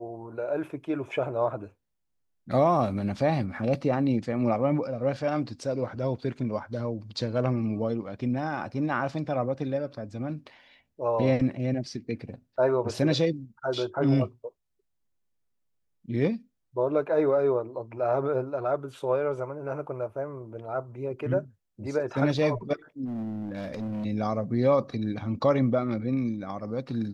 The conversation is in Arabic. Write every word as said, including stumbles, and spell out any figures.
لألف كيلو في شحنة واحدة. اه، ما انا فاهم حاجات يعني، فاهم. والعربيه العربيه فعلا بتتسال لوحدها وبتركن لوحدها وبتشغلها من الموبايل، واكنها اكنها عارف انت العربيات اللعبه بتاعت زمان. هي اه. هي نفس الفكره. ايوه بس بس انا بقت شايف. بقت حجم امم اكبر. ايه. بقول لك ايوه ايوه، الالعاب الالعاب الصغيره زمان اللي احنا كنا فاهم بنلعب بيها كده، مم. دي بقت بس انا حجم شايف اكبر. بقى ان إن العربيات اللي هنقارن بقى ما بين العربيات